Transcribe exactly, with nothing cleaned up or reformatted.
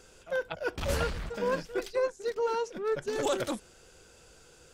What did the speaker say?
Majestic last minute. What the f